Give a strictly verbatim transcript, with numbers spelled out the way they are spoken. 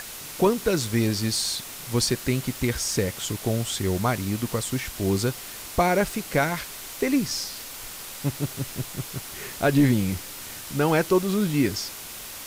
Quantas vezes você tem que ter sexo com o seu marido, com a sua esposa, para ficar feliz? Adivinhe, não é todos os dias.